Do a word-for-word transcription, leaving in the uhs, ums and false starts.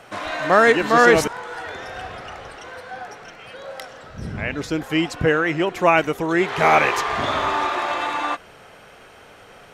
Murray, Murray. Anderson feeds Perry. He'll try the three. Got it.